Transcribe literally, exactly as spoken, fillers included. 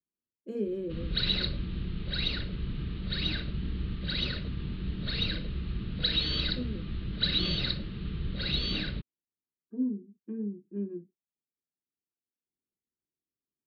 ええええええ。ええ。うん、うん、うん。